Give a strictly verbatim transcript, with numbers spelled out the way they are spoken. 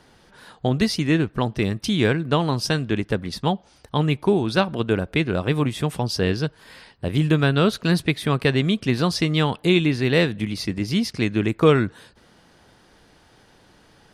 ont décidé de planter un tilleul dans l'enceinte de l'établissement en écho aux arbres de la paix de la Révolution française. La ville de Manosque, l'inspection académique, les enseignants et les élèves du lycée des Iscles et de l'école